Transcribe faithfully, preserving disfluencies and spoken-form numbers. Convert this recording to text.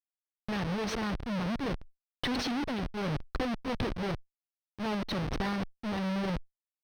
Làm ngôi sao không bắn được, chú chính bày vườn không tiêu thụ được, rau trồng ra ngang nhiên.